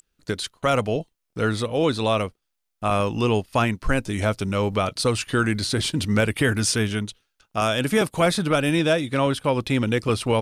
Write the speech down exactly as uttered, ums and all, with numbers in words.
that's credible. There's always a lot of uh, little fine print that you have to know about Social Security decisions, Medicare decisions. Uh, and if you have questions about any of that, you can always call the team at Nicholas Wealth